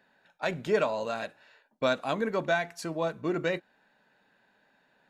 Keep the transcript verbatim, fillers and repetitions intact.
I get all that, but I'm going to go back to what Buddha Baker